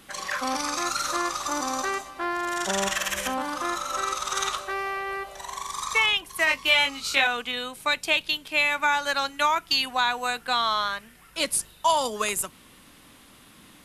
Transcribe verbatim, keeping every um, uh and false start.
Thanks again, Shodu, for taking care of our little Norky while we're gone. It's always a